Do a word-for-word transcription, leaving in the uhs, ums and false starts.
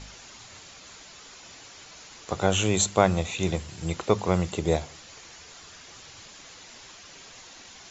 покажи испания фильм никто кроме тебя